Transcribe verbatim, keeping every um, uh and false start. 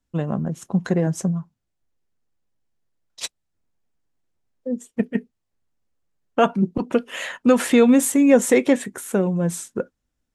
Problema, mas com criança não. Adulta. No filme, sim, eu sei que é ficção, mas